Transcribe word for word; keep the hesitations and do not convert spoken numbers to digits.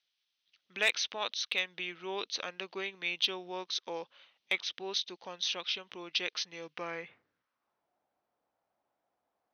Black spots can be roads undergoing major works or exposed to construction projects nearby.